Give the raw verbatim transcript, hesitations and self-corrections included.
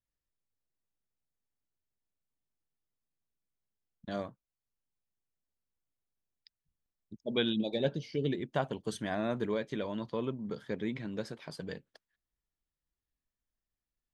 اه. طب المجالات الشغل ايه بتاعت القسم؟ يعني انا دلوقتي لو انا طالب خريج هندسة حسابات.